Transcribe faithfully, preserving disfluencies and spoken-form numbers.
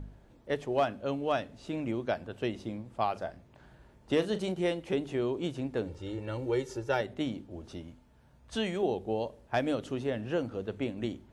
H 一 N 一 新流感的最新发展。截至今天，全球疫情等级能维持在第五级。至于我国，还没有出现任何的病例。